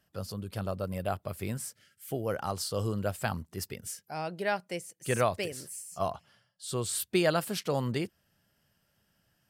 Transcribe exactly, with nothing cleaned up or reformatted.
som du kan ladda ner där appar finns, får alltså hundrafemtio spins. Ja, gratis, gratis. Spins. Ja. Så spela förståndigt.